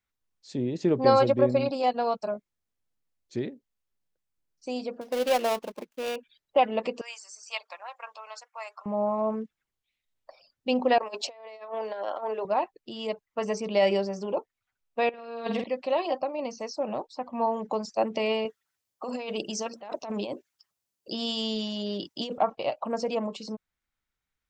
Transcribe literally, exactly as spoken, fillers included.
Sí, si lo No, piensas yo bien, preferiría lo otro. sí, Sí, yo preferiría lo otro porque, claro, lo que tú dices es cierto, ¿no? De pronto uno se puede como vincular muy chévere a, una- a un lugar y después decirle adiós es duro. Pero yo creo que la vida también es eso, ¿no? O sea, como un constante coger y soltar también. Y, y a- conocería muchísimo.